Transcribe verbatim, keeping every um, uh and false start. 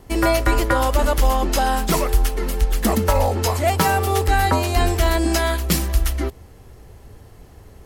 Take a